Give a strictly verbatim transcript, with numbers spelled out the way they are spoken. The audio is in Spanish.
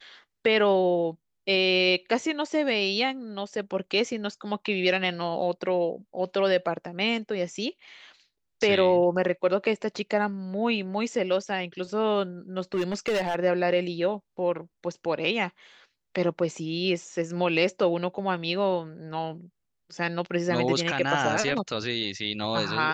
pero eh, casi no se veían, no sé por qué, si no es como que vivieran en o- otro, otro departamento y así, Sí. pero me recuerdo que esta chica era muy, muy celosa, incluso nos tuvimos que dejar de hablar él y yo por, pues por ella, pero pues sí, es, es molesto, uno como amigo no, o sea, no No precisamente tiene busca que nada, pasar algo. ¿cierto? Sí, sí, no, eso,